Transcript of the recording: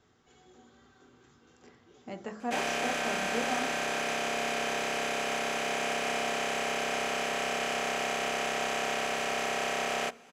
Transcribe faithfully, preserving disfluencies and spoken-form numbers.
Это хорошо, как дела?